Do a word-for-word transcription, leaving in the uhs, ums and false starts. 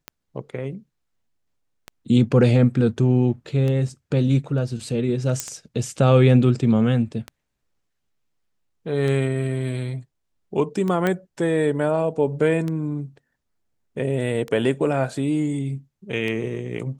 Ok. Y por ejemplo, ¿tú qué es- películas o series has estado viendo últimamente? Eh, Últimamente me ha dado por ver eh, películas así, eh,